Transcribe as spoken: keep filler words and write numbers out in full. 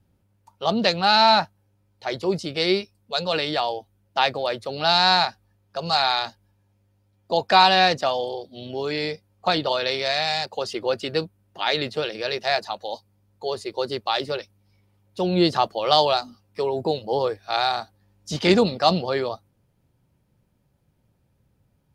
諗定啦，提早自己揾個理由大局為重啦。咁啊，國家咧就唔會虧待你嘅，過時過節都擺你出嚟嘅。你睇下賊婆過時過節擺出嚟，終於賊婆嬲啦，叫老公唔好去啊，自己都唔敢唔去喎。